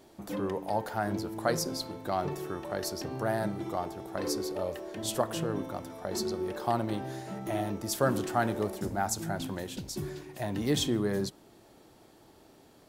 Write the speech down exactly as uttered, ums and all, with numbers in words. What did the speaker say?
Through all kinds of crises. We've gone through crisis of brand, we've gone through crisis of structure, we've gone through crisis of the economy, and these firms are trying to go through massive transformations. And the issue is